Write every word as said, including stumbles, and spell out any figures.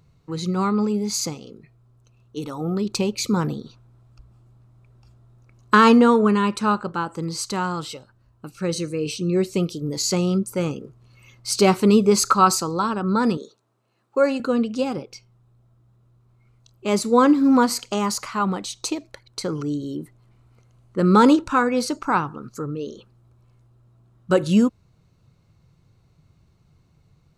was normally the same. It only takes money. I know when I talk about the nostalgia of preservation, you're thinking the same thing. Stephanie, this costs a lot of money. Where are you going to get it? As one who must ask how much tip to leave, the money part is a problem for me. But you